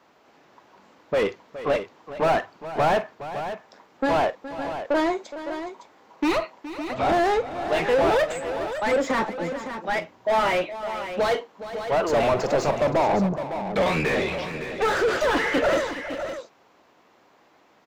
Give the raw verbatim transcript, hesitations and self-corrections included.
Wait, wait, wait, what? What? What? What? What? What? What? Hmm? What? Like what? What is happening? What? Why? What? What? Someone set us up the bomb. Donde?